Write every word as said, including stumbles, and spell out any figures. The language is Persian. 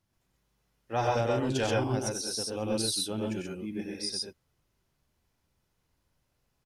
رهبران جهان از استقلال سودان جنوبی به حیث